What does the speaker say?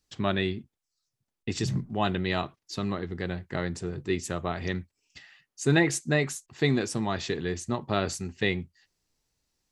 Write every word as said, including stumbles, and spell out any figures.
money. He's just winding me up, so I'm not even going to go into the detail about him. So the next next thing that's on my shit list, not person, thing,